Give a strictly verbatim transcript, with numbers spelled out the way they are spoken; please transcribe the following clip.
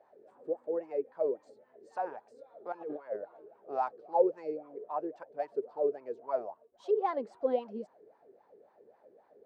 for forty-eight coats, socks, underwear, uh, clothing, other t- types of clothing as well. Sheehan explained he's